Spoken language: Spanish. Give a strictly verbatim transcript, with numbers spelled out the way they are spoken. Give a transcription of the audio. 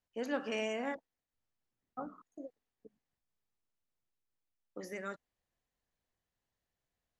¿Qué es lo que era? Pues de noche.